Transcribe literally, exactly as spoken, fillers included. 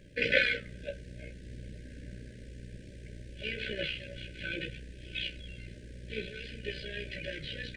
Kind of. It wasn't designed to digest